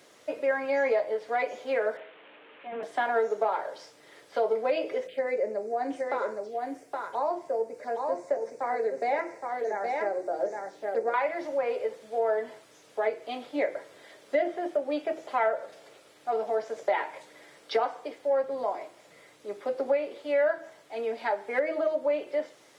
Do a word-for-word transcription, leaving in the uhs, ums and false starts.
Weight-bearing area is right here in the center of the bars. So the weight is carried in the one spot. In the one spot. Also, because also, this sits farther back farther than our shuttle does, our shuttle. The rider's weight is borne right in here. This is the weakest part of the horse's back, just before the loins. You put the weight here, and you have very little weight just